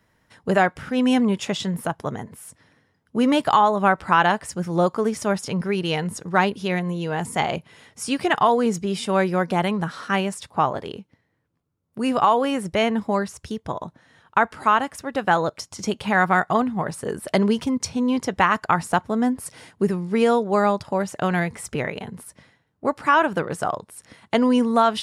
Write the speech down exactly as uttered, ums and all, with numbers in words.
with our premium nutrition supplements. We make all of our products with locally sourced ingredients right here in the U S A, so you can always be sure you're getting the highest quality. We've always been horse people. Our products were developed to take care of our own horses, and we continue to back our supplements with real-world horse owner experience. We're proud of the results, and we love